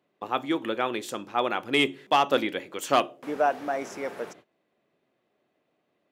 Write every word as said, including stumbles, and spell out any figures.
महाभियोग लगाउने सम्भावना भने पातली रहेको छ। विवादमा आइसकेपछि